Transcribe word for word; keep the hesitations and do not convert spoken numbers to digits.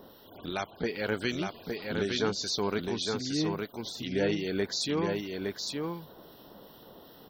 La paix est revenue, la paix est revenue. Les gens se sont réconciliés, il y a eu élection, il y a eu élection.